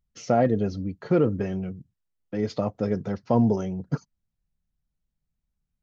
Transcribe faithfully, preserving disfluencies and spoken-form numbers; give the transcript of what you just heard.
excited as we could have been based off the, their fumbling.